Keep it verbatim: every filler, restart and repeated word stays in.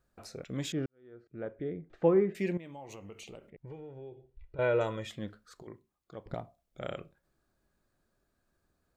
Czy myślisz, że jest lepiej? W twojej firmie może być lepiej. w w w kropka p l a myślnik school kropka p l